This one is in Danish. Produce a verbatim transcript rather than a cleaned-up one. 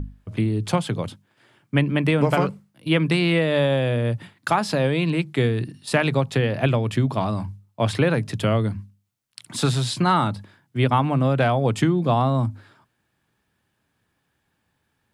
at blive tossegodt. Men, men det er jo Hvorfor? En bal- Jamen, det, øh, græs er jo egentlig ikke øh, særlig godt til alt over tyve grader, og slet ikke til tørke. Så så snart vi rammer noget, der er over tyve grader,